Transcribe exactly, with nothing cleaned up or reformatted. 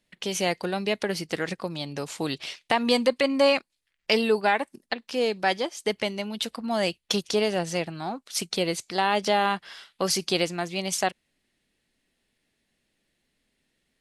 que sea de Colombia, pero sí te lo recomiendo full. También depende el lugar al que vayas, depende mucho como de qué quieres hacer, ¿no? Si quieres playa o si quieres más bien estar